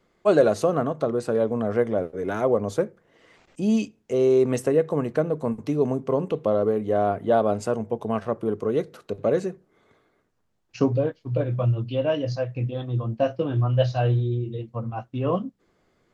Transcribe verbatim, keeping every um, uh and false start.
o el de la zona, ¿no? Tal vez hay alguna regla del agua, no sé. Y eh, me estaría comunicando contigo muy pronto para ver ya, ya avanzar un poco más rápido el proyecto, ¿te parece? Súper, súper. Cuando quieras, ya sabes que tienes mi contacto, me mandas ahí la información